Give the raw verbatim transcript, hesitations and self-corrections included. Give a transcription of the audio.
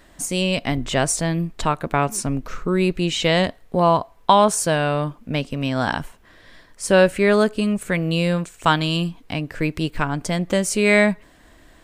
Cassie and Justin talk about some creepy shit while also making me laugh. So if you're looking for new, funny, and creepy content this year,